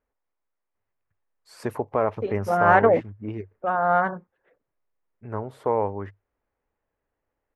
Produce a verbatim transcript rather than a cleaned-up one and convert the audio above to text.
Se você for parar pra Sim, pensar hoje claro, em dia, claro. não só hoje.